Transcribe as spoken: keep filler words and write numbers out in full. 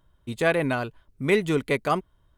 ਭਾਈਚਾਰੇ ਨਾਲ ਮਿਲ ਜੁਲ ਕੇ ਕੰਮ